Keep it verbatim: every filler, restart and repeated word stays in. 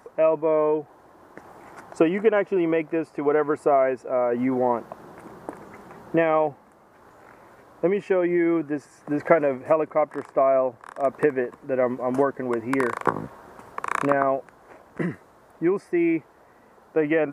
elbow. So you can actually make this to whatever size uh, you want. Now, let me show you this this kind of helicopter style uh, pivot that I'm, I'm working with here. Now, you'll see that again,